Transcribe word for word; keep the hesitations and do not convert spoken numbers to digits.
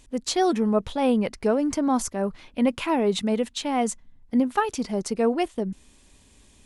The children were playing at going to Moscow in a carriage made of chairs and invited her to go with them.